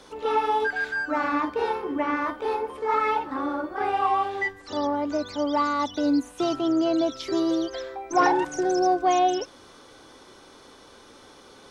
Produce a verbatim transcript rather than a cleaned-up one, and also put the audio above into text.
Robin, robin, fly away. Four little robins sitting in a tree. One flew away.